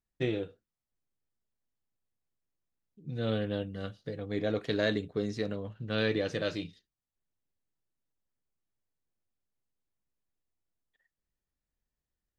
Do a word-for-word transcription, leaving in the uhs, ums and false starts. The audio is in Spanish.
Sí. No, no, no, pero mira lo que es la delincuencia, no, no debería ser así.